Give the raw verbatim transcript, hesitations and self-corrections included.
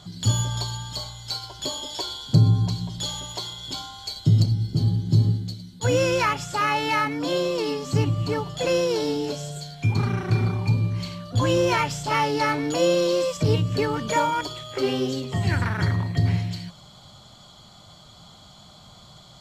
We are Siamese, if you please. We are Siamese, if you don't please.